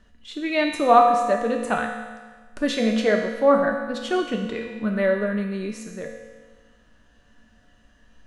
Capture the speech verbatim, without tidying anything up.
She began to walk a step at a time, pushing a chair before her, as children do when they are learning the use of their